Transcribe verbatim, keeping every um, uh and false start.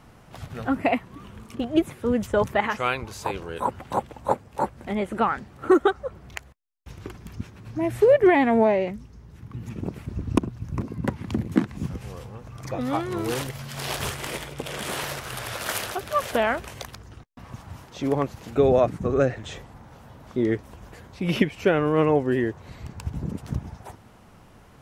No. Okay. He eats food so fast. I'm trying to savor it. And it's gone. My food ran away. Got caught in the wind. That's not fair. She wants to go off the ledge. Here. She keeps trying to run over here.